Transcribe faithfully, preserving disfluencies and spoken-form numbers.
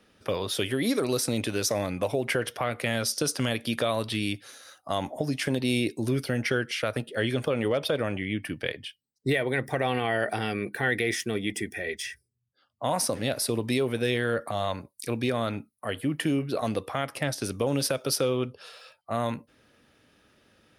So you're either listening to this on the Whole Church Podcast, Systematic Geekology, um, Holy Trinity Lutheran Church. I think, are you going to put it on your website or on your YouTube page? Yeah, we're going to put it on our um, congregational YouTube page. Awesome. Yeah. So it'll be over there. Um, it'll be on our YouTubes, on the podcast as a bonus episode. Um,